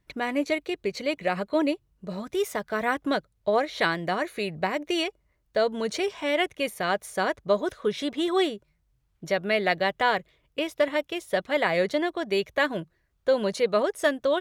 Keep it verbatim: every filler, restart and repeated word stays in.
Manager के पिछले ग्राहकों ने बहुत ही सकारात्मक और शानदार फीडबैक दिए तब मुझे हैरत के साथ साथ बहुत खुशी भी हुई। जब मैं लगातार इस तरह के सफल आयोजनों को देखता हूँ तो मुझे बहुत संतोष